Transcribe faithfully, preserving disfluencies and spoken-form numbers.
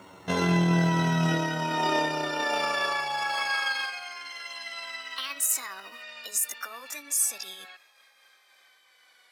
And so is the Golden City.